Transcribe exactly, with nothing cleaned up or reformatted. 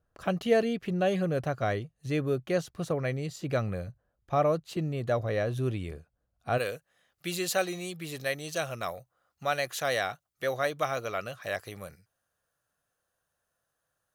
"खान्थियारि फिन्नाय होनो थाखाय जेबो केस फोसावनायनि सिगांनो भारत-चीननि दावहाया जुरियो आरो बिजिरसालिनि बिजिरनायनि जाहोनाव मानेकशॉआ बेवहाय बाहागो लानो हायाखैमोन।"